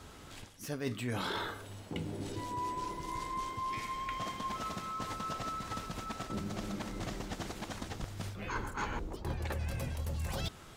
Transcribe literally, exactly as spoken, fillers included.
Ça va être dur.